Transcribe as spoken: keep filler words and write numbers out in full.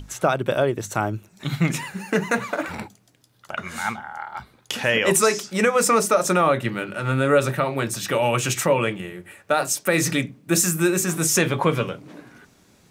Started a bit early this time. Banana. Chaos. It's like, you know when someone starts an argument and then they realise I can't win, so just go, oh, I was just trolling you. That's basically, this is the, this is the Civ equivalent.